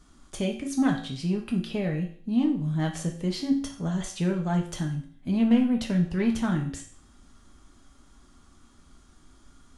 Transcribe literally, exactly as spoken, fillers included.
Take as much as you can carry. You will have sufficient to last your lifetime, and you may return three times.